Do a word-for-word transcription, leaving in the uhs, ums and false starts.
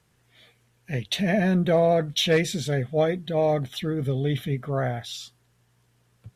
A tan dog chases a white dog through the leafy grass.